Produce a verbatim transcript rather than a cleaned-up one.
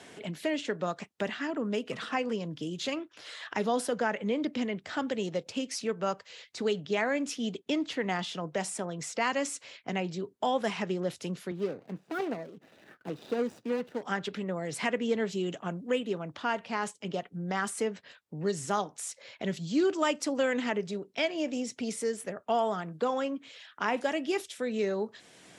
and finish your book, but how to make it highly engaging. I've also got an independent company that takes your book to a guaranteed international best-selling status, and I do all the heavy lifting for you. And finally, I show spiritual entrepreneurs how to be interviewed on radio and podcast and get massive results. And if you'd like to learn how to do any of these pieces, they're all ongoing. I've got a gift for you.